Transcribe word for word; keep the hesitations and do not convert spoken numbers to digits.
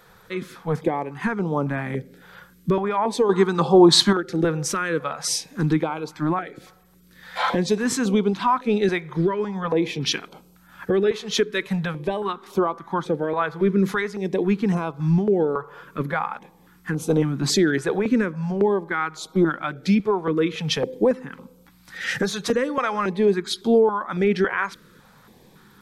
life with God in heaven one day, but we also are given the Holy Spirit to live inside of us and to guide us through life. And so this is, we've been talking, is a growing relationship. A relationship that can develop throughout the course of our lives. We've been phrasing it that we can have more of God. Hence the name of the series. That we can have more of God's Spirit, a deeper relationship with Him. And so today what I want to do is explore a major aspect